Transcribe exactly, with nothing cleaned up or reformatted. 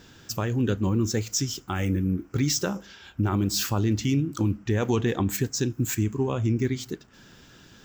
zweihundertneunundsechzig einen Priester namens Valentin und der wurde am vierzehnten Februar hingerichtet.